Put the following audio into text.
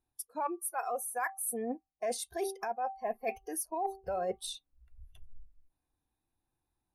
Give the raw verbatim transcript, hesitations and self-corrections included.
kommt zwar aus Sachsen, er spricht aber perfektes Hochdeutsch.